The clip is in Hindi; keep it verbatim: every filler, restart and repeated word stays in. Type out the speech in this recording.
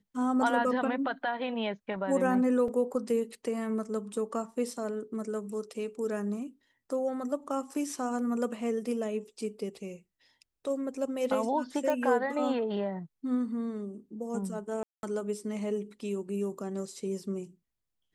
हाँ और मतलब आज हमें अपन पता ही नहीं है इसके बारे में। पुराने लोगों को देखते हैं, मतलब जो काफी साल मतलब वो थे पुराने, तो वो मतलब काफी साल मतलब हेल्दी लाइफ जीते थे। तो मतलब मेरे हाँ, वो हिसाब उसी से का कारण योगा। ही यही है। हम्म हम्म बहुत हम्म। ज्यादा मतलब इसने हेल्प की होगी योगा ने उस चीज में।